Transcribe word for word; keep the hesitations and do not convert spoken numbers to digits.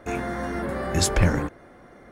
is parent.